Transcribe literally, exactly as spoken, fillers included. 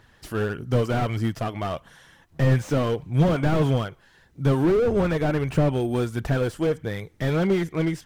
for those albums you talking about. And so one, that was one. The real one that got him in trouble was the Taylor Swift thing. And let me let me